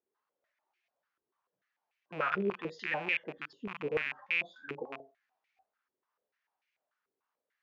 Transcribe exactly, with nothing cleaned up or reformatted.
Marie est aussi l'arrière-petite-fille du roi de France, le Gros.